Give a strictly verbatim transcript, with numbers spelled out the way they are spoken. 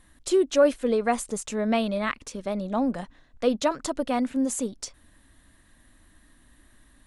Too joyfully restless to remain inactive any longer, they jumped up again from the seat.